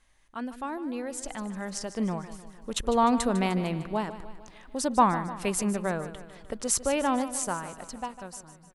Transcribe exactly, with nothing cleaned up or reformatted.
On the farm nearest to Elmhurst at the north, which belonged to a man named Webb, was a barn facing the road that displayed on its side a tobacco sign.